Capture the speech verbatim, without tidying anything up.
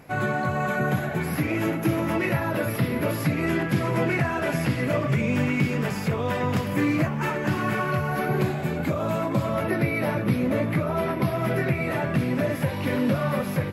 Sin tu mirada sigo, sin tu mirada sigo. Dime, Sofía, ¿cómo te mira? Dime cómo te mira, dime, sé que no sé.